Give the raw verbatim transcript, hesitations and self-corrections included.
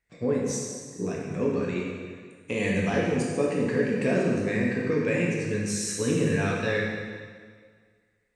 Points like nobody. And the Vikings fucking Kirky Cousins, man. Kirk Cobain has been slinging it out there.